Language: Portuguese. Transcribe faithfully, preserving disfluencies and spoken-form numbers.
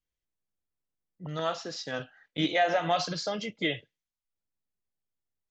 Nossa Senhora. E, e as amostras são de quê?